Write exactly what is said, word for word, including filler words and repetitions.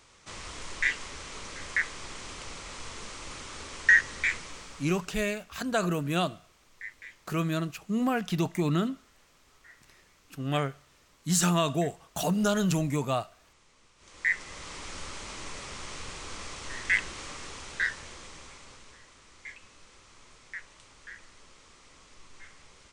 이렇게 한다 그러면 그러면 정말 기독교는 정말 이상하고 겁나는 종교가